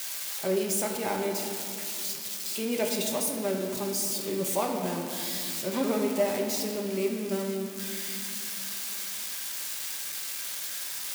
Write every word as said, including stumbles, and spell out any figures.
Aber ich sage ja auch nicht, geh nicht auf die Straße, weil du kannst überfahren werden. Wenn wir mit der Einstellung leben, dann